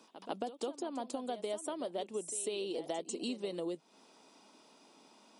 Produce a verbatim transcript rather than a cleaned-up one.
But Doctor Matonga, there are some that would say that even with